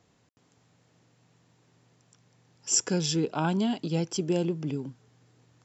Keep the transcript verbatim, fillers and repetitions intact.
скажи аня я тебя люблю